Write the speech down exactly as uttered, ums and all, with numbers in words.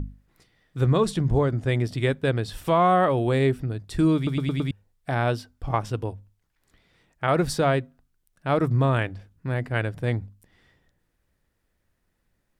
The most important thing is to get them as far away from the two of you as possible. Out of sight, out of mind, that kind of thing.